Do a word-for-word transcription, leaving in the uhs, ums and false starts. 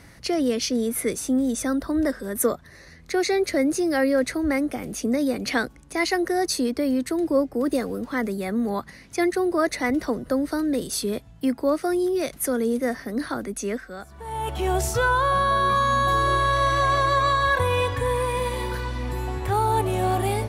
这也是一次心意相通的合作。周深纯净而又充满感情的演唱，加上歌曲对于中国古典文化的研磨，将中国传统东方美学与国风音乐做了一个很好的结合。